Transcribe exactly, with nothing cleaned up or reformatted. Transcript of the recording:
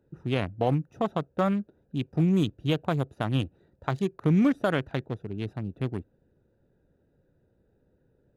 후에 멈춰섰던 이 북미 비핵화 협상이 다시 급물살을 탈 것으로 예상이 되고 있습니다.